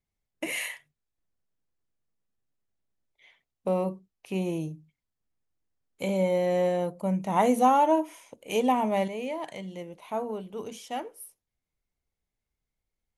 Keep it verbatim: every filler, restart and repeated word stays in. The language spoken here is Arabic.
اوكي. آه كنت عايزة اعرف ايه العملية اللي بتحول ضوء الشمس